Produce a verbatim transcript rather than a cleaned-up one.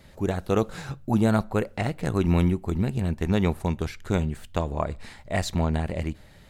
kurátorok. Ugyanakkor el kell, hogy mondjuk, hogy megjelent egy nagyon fontos könyv tavaly Eszmolnár Erik